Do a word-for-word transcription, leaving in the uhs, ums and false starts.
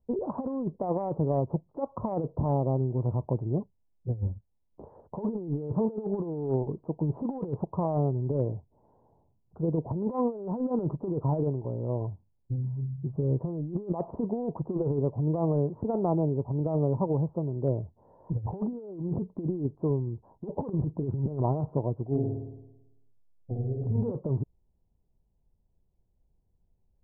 하루 있다가 제가 족자카르타라는 곳에 갔거든요. 네. 거기는 이제 상대적으로 조금 시골에 속하는데, 그래도 관광을 하려면 그쪽에 가야 되는 거예요. 음. 이제 저는 일을 마치고 그쪽에서 이제 관광을, 시간 나면 이제 관광을 하고 했었는데, 네. 거기에 음식들이 좀, 로컬 음식들이 굉장히 많았어가지고, 오. 힘들었던